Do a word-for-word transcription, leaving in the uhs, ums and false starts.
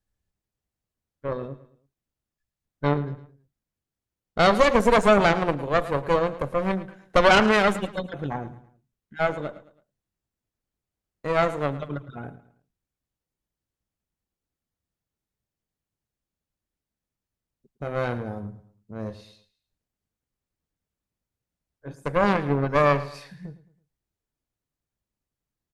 اه. آه. انا مش فاكر اسئله سهله يا عم من الجغرافيا وكده وانت فاهم. طب يا عم، ايه اصغر دوله في العالم؟ ايه اصغر ايه اصغر دوله في العالم؟ تمام يا عم، ماشي. بس كمان ما تجيبهاش.